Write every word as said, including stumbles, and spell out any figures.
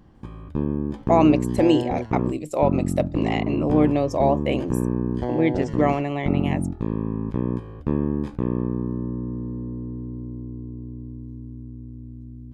all mixed to me. I, I believe it's all mixed up in that, and the Lord knows all things. We're just growing and learning as.